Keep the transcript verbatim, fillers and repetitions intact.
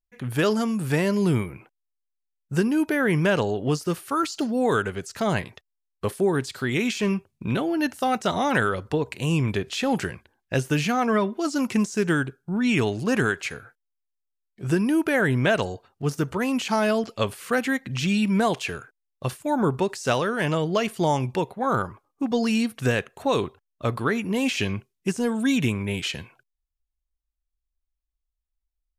Wilhelm van Loon. The Newbery Medal was the first award of its kind. Before its creation, no one had thought to honor a book aimed at children, as the genre wasn't considered real literature. The Newbery Medal was the brainchild of Frederick G. Melcher, a former bookseller and a lifelong bookworm who believed that, quote, a great nation is a reading nation.